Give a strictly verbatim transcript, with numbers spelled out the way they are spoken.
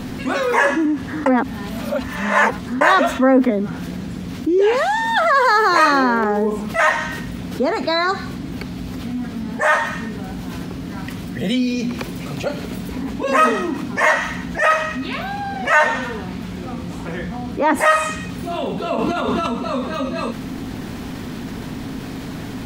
That's broken. Yes! Get it, girl. Ready? Jump. Yes. Go, go, go, go, go, go, go.